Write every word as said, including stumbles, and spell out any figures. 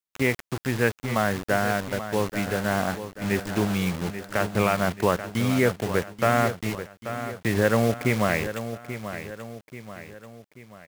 que é que tu fizeste mais da, da tua vida na, nesse domingo? Ficaste lá na tua tia, conversaste, fizeram o que mais? Fizeram o que mais? Fizeram o que mais?